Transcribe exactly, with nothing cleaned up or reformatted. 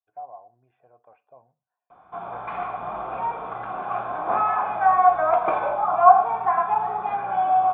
Daba un mísero tostón.